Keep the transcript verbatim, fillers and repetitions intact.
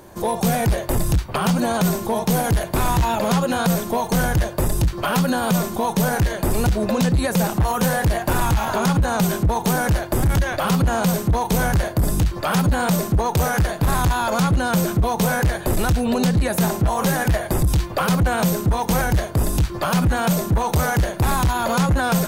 Kokwete, mabna, kokwete, ah, mabna, kokwete, mabna, kokwete, nabu muna tiasa order, ah, mabna, kokwete, mabna, kokwete, mabna, kokwete, ah, mabna, kokwete, nabu muna tiasa order, mabna, kokwete, mabna, kokwete, ah, mabna.